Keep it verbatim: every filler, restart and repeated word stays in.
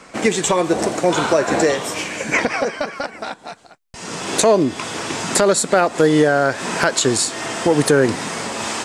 Gives you time to contemplate your death. Tom, tell us about the uh, hatches. What are we doing?